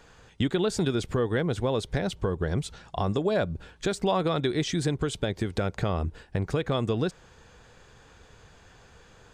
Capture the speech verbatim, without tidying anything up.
You can listen to this program as well as past programs on the web. Just log on to issues in perspective dot com and click on the list.